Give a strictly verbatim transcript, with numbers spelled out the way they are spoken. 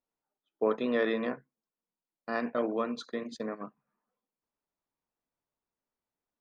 sporting arena, and a one-screen cinema.